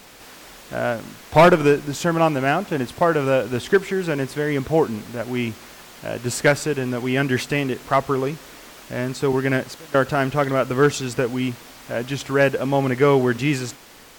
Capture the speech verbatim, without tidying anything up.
uh, part of the, the Sermon on the Mount, and it's part of the, the Scriptures, and it's very important that we uh, discuss it and that we understand it properly. And so we're going to spend our time talking about the verses that we uh, just read a moment ago, where Jesus